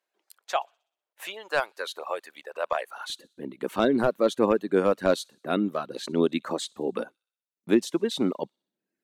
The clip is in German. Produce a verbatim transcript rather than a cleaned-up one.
Ciao. Vielen Dank, dass du heute wieder dabei warst. Wenn dir gefallen hat, was du heute gehört hast, dann war das nur die Kostprobe. Willst du wissen, ob